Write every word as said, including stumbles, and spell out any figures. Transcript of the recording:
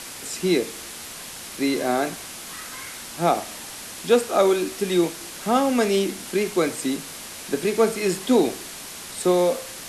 It's here, three and half. Just I will tell you how many frequency. The frequency is two, so